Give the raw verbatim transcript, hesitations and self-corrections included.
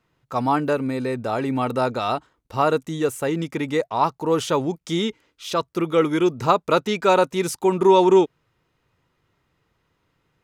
Commander ಮೇಲೆ ದಾಳಿ ಮಾಡ್ದಾಗ ಭಾರತೀಯ ಸೈನಿಕ್ರಿಗೆ ಆಕ್ರೋಶ ಉಕ್ಕಿ ಶತ್ರುಗಳ್ ವಿರುದ್ಧ ಪ್ರತೀಕಾರ ತೀರ್ಸ್ಕೊಂಡ್ರು ಅವ್ರು.